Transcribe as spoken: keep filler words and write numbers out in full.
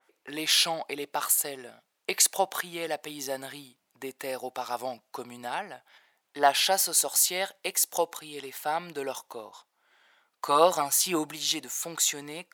les champs et les parcelles expropriaient la paysannerie des terres auparavant communales, la chasse aux sorcières expropriait les femmes de leur corps, corps ainsi obligés de fonctionner